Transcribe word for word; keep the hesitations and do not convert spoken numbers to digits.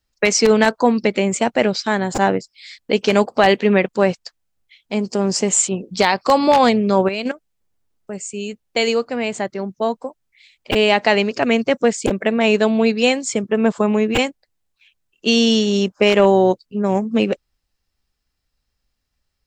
Ha sido una competencia pero sana, ¿sabes? De quién ocupar el primer puesto. Entonces, sí, ya como en noveno, pues sí, te digo que me desaté un poco. Eh, académicamente, pues siempre me ha ido muy bien, siempre me fue muy bien. Y, pero no, me iba-